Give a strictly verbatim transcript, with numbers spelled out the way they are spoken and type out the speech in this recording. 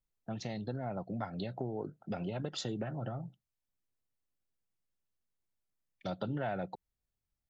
Đan sen tính ra là cũng bằng giá cô bằng giá Pepsi bán ở đó, là tính ra là